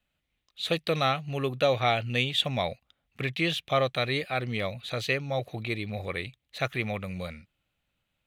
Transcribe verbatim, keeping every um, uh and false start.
सत्यना मुलुग दावहा नै समाव ब्रिटिश भारतारि आर्मियाव सासे मावख'गिरि महरै साख्रि मावदोंमोन।